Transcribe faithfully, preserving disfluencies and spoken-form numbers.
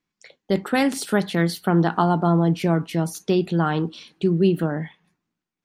The trail stretches from the Alabama-Georgia state line to Weaver.